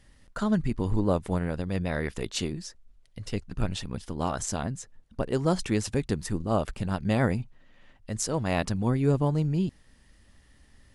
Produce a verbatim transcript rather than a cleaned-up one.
Common people who love one another may marry if they choose, and take the punishment which the law assigns, but illustrious victims who love cannot marry, and so, my Atam Or, you have only me.